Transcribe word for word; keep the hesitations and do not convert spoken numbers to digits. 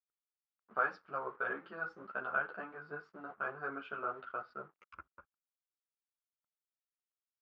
Weiß-blaue Belgier sind eine alteingesessene einheimische Landrasse.